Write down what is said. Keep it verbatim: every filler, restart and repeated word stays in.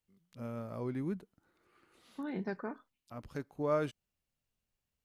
euh, à Hollywood. Oui, d'accord. Après quoi,